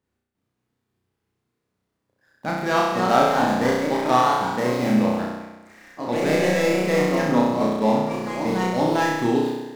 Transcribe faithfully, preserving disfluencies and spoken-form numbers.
Dankjewel en luister naar deze podcast van T C M Blogger. Op w w w punt t c m blogger punt com vind je online tools